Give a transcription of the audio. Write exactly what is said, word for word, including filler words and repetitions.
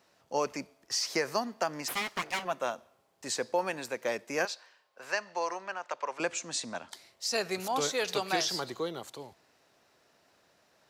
ότι σχεδόν τα μισά επαγγέλματα της επόμενης δεκαετίας δεν μπορούμε να τα προβλέψουμε σήμερα. Σε δημόσιες δομές. Το πιο σημαντικό είναι αυτό.